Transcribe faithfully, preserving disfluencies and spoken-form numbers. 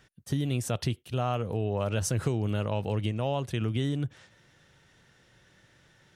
tidningsartiklar och recensioner av originaltrilogin.